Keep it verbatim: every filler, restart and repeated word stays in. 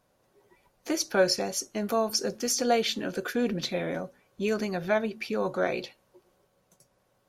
This process involves a distillation of the crude material, yielding a very pure grade.